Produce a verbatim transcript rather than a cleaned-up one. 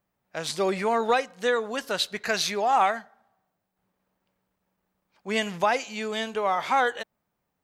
as though you're right there with us, because you are. We invite you into our heart.